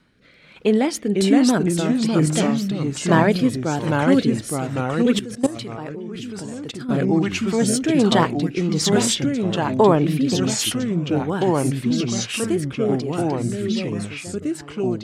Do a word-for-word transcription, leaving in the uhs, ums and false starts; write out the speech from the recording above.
In less than two less months than after, two his months after his death, married his brother Claudius, brother, which was noted by all people at the time for a strange act of indiscretion or unfeelingness, or worse. For this Claudius